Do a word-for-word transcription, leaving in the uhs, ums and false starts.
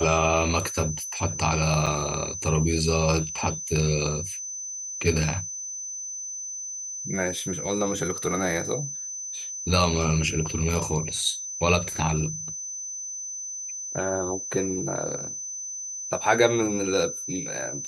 على مكتب، تتحط على ترابيزة، تتحط كده يعني. ماشي، مش قلنا مش إلكترونية صح؟ لا، ما مش إلكترونية خالص ولا بتتعلق. آه ممكن آه طب حاجة من ال...